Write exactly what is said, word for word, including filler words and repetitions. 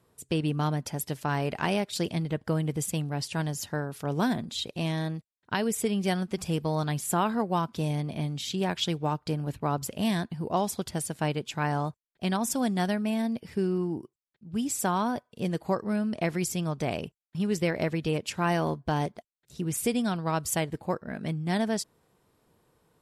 baby mama testified, I actually ended up going to the same restaurant as her for lunch. And I was sitting down at the table and I saw her walk in, and she actually walked in with Rob's aunt, who also testified at trial, and also another man who we saw in the courtroom every single day. He was there every day at trial, but he was sitting on Rob's side of the courtroom, and none of us